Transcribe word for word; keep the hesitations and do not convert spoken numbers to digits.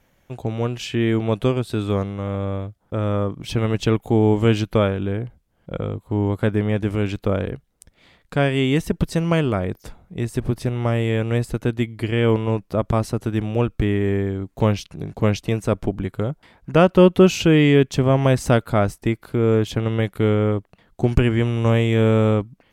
în comun și următorul sezon uh, uh, și anume cel cu vrăjitoarele, uh, cu Academia de Vrăjitoare, care este puțin mai light, este puțin mai, nu este atât de greu, nu apasă atât de mult pe conști- conștiința publică, dar totuși e ceva mai sarcastic, uh, și anume că cum privim noi uh,